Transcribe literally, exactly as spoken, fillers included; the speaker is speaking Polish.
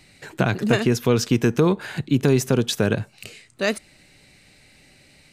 Tak, taki jest polski tytuł i Toy Story cztery. To jak